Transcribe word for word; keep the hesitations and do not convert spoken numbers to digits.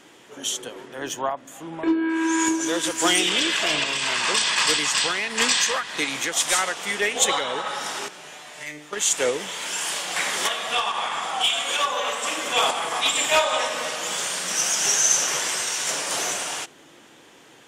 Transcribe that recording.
Presto. There's Rob Fuma. There's a brand new family member with his brand new truck that he just got a few days ago. And Presto.